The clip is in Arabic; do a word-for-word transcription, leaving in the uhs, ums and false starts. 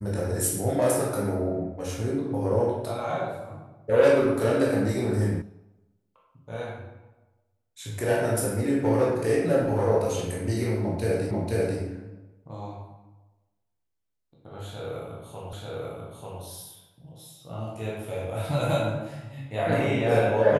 من الاسم، هم اصلا كانوا مشهورين بالبهارات، انا عارف اه. التوابل والكلام ده كان بيجي من الهند. فاهم. عشان كده احنا مسمين البهارات بتاعتنا البهارات، عشان كان بيجي من المنطقة دي المنطقة دي. اه يا باشا خلاص. خلاص خلاص انا جاي فاهم. يعني ايه يعني؟